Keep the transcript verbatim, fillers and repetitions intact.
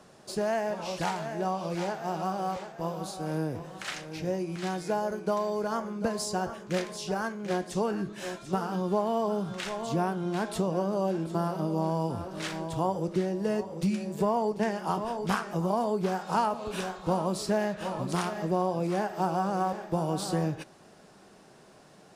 شهلای عباسه کی نظر دارم به سر جنت المأوا جنت المأوا تا دل دیوانه ام مأوای عباسه مأوای عباسه